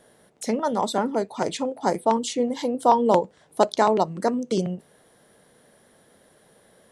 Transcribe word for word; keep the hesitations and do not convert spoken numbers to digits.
請問我想去葵涌葵芳邨興芳路佛教林金殿